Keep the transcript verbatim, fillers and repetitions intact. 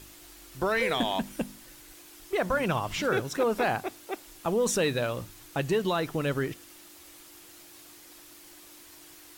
Brain off. Yeah, brain off. Sure, let's go with that. I will say, though, I did like whenever it